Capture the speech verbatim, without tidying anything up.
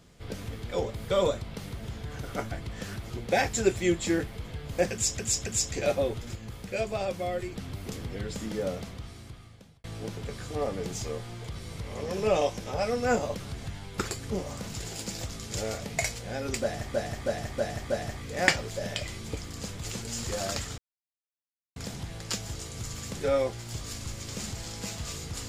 Go away. Go away. All right. Back to the Future. Let's, let's, let's go. Come on, Marty. There's the, uh, look at the common, so, I don't know. I don't know. Alright, out of the back, back, back, back, back, out of the back. This guy. Go.